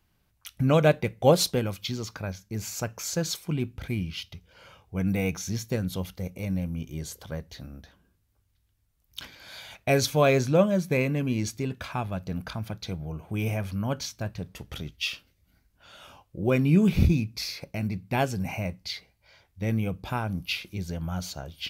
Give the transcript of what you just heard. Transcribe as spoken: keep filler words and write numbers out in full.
Know that the gospel of Jesus Christ is successfully preached when the existence of the enemy is threatened. As for as long as the enemy is still covered and comfortable, we have not started to preach. When you hit and it doesn't hurt, then your punch is a massage.